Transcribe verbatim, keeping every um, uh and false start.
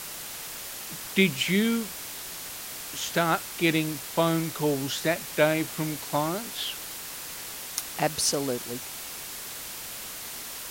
did you start getting phone calls that day from clients? Absolutely.